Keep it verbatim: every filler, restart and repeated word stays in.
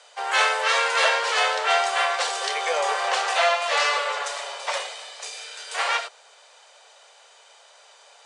Way to go.